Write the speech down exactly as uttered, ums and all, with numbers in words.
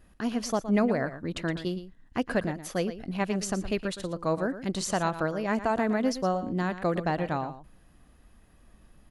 I have slept nowhere, returned he. I could not sleep, and having some papers to look over, and to set off early, I thought I might as well not go to bed at all.